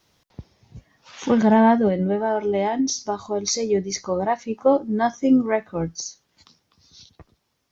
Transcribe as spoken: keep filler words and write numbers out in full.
Fue grabado en Nueva Orleans bajo el sello discográfico Nothing Records.